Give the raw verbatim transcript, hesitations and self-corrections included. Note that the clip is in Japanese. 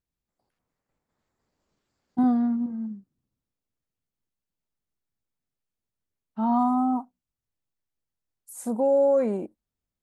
うんうんうん。ああ。すごい。